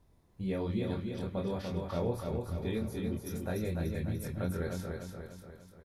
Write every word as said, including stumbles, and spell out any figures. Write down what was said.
Я уверен, что под вашим руководством конференция будет в состоянии добиться прогресса.